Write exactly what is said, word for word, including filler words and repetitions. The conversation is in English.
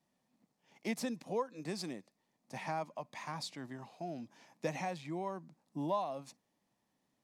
It's important, isn't it, to have a pastor of your home that has your love